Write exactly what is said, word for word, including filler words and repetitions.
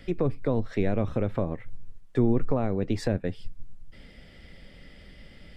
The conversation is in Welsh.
I bwll golchi ar ochr y ffordd, dŵr glaw wedi sefyll.